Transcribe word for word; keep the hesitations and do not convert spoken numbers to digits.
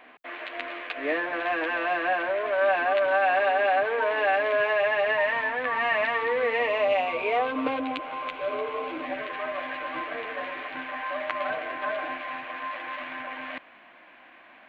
يا من